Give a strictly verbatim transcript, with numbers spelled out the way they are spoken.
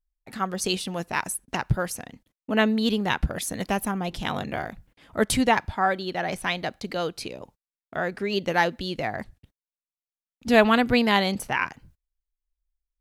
a conversation with that, that person, when I'm meeting that person, if that's on my calendar, or to that party that I signed up to go to or agreed that I would be there? Do I want to bring that into that?